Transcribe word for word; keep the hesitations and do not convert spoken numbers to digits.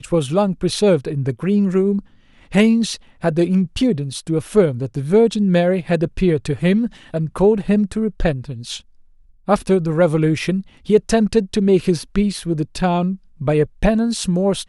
which was long preserved in the Green Room, Haynes had the impudence to affirm that the Virgin Mary had appeared to him and called him to repentance. After the Revolution, he attempted to make his peace with the town by a penance more